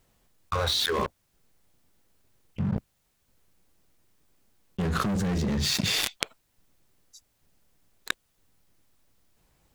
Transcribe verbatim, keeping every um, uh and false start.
話は。いや、関西人やし。